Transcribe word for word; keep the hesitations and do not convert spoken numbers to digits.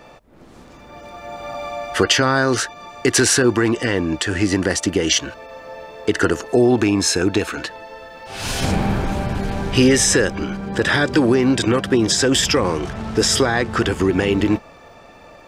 For Childs, it's a sobering end to his investigation. It could have all been so different. He is certain that had the wind not been so strong, the slag could have remained in